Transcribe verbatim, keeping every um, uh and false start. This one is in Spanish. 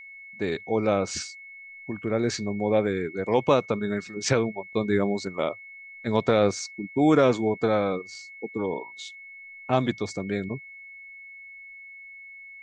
de olas culturales, sino moda de, de ropa, también ha influenciado un montón, digamos, en la, en otras culturas u otras, otros ámbitos también, ¿no?